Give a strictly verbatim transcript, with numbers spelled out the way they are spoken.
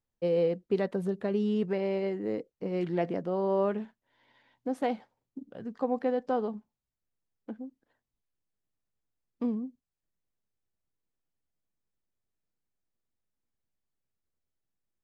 eh, Piratas del Caribe, de- eh, Gladiador, no sé, eh, como que de todo. Ujú, ujú,